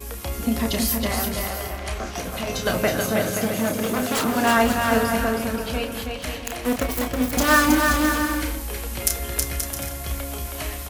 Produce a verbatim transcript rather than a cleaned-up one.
I think I just um, back to the page a little bit, a little bit, a little bit. Can't really watch it on one eye. Down.